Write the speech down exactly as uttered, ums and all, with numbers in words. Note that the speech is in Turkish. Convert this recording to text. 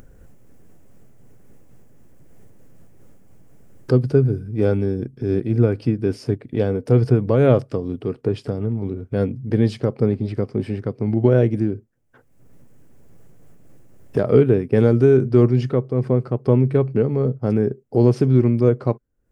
Tabii tabii yani e, illaki destek yani tabii tabii bayağı hatta oluyor dört beş tane mi oluyor? Yani birinci kaptan, ikinci kaptan, üçüncü kaptan bu bayağı gidiyor. Ya öyle genelde dördüncü kaptan falan kaptanlık yapmıyor ama hani olası bir durumda